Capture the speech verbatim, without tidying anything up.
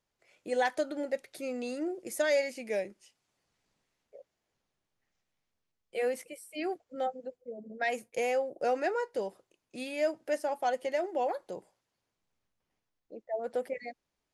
E lá todo mundo é pequenininho e só ele é gigante. Eu esqueci o nome do filme, mas é o, é o mesmo ator. E eu- o pessoal fala que ele é um bom ator. Então eu tô querendo.